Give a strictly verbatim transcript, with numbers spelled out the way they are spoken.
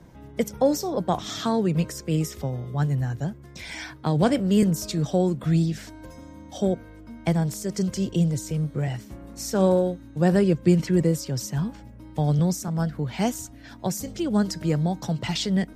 It's also about how we make space for one another, uh, what it means to hold grief, hope, and uncertainty in the same breath. So whether you've been through this yourself, or know someone who has, or simply want to be a more compassionate